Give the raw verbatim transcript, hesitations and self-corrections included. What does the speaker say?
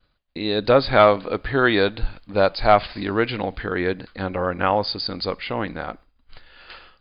it does have a period that's half the original period, and our analysis ends up showing that.